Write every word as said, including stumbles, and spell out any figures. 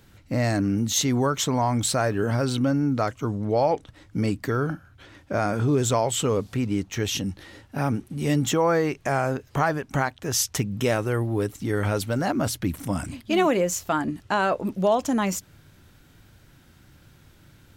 And she works alongside her husband, Doctor Walt Meeker, uh, who is also a pediatrician. Um, you enjoy uh, private practice together with your husband. That must be fun. You know, it is fun. Uh, Walt and I